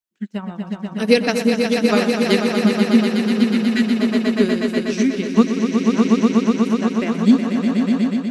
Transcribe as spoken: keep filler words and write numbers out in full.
Un viol parce que juge est permis